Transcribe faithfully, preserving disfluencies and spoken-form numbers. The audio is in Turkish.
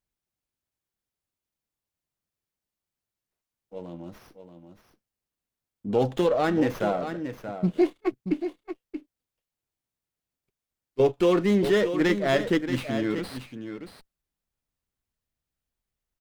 Olamaz. Olamaz. Doktor annesi abi. Annesi abi. Doktor deyince Doktor direkt deyince erkek direkt düşünüyoruz. Erkek düşünüyoruz.